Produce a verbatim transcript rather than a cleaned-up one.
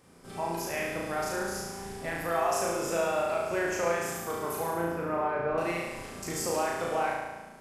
pumps and compressors. And for us, it was a, a clear choice for performance and reliability to select the black